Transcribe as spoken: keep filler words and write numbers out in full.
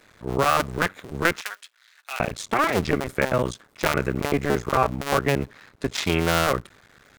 Rob Rick, Richard. Uh, it's starring Jimmy Fails, Jonathan Majors, Rob Morgan, Tachina, or